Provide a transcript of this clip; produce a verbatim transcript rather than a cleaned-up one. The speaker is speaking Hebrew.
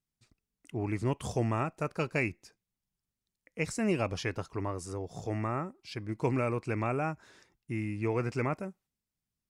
הוא לבנות חומה תת-קרקעית. איך זה נראה בשטח? כלומר, זו חומה שבמקום לעלות למעלה, היא יורדת למטה?